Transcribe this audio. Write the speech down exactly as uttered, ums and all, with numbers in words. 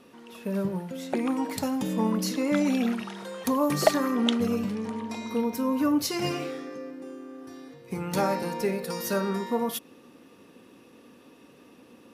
却无心看风景。我想你孤独拥挤，迎来的地图怎么去？